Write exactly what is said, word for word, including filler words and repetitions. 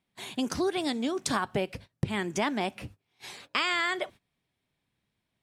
including a new topic, pandemic, and